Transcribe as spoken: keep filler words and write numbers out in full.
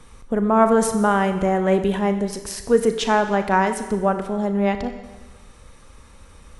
What a marvelous mind there lay behind those exquisite childlike eyes of the wonderful Henrietta.